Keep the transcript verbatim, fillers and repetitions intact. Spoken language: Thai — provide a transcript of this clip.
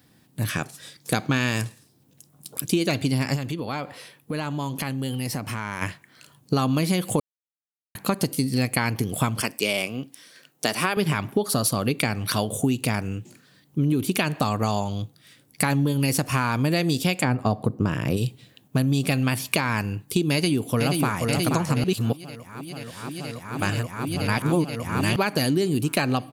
นะครับกลับมาที่อาจารย์พิษนะฮะอาจารย์พิษบอกว่าเวลามองการเมืองในสภาเราไม่ใช่คนก็จะจินตนาการถึงความขัดแย้งแต่ถ้าไปถามพวกสสด้วยกันเขาคุยกันมันอยู่ที่การต่อรองการเมืองในสภาไม่ได้มีแค่การออกกฎหมายมันมีการมาธิการที่แม้จะอยู่คนละฝ่ายแต่ก็ต้องทำด้วยมุกมานัดว่าแต่เรื่องอยู่ที่การรับ